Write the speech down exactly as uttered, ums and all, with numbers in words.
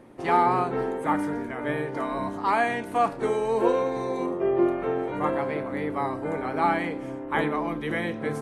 Ja, sagst du dieser Welt doch einfach du. Waka, Reba, Reba, Hulalei, einmal um die Welt bist